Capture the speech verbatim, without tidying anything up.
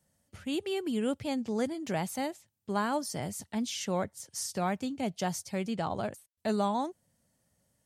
Premium European linen dresses, blouses, and shorts starting at just thirty dollars. Along